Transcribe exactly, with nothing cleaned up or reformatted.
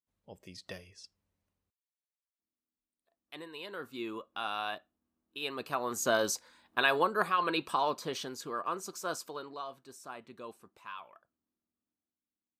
of these days. And in the interview, uh, Ian McKellen says, and I wonder how many politicians who are unsuccessful in love decide to go for power.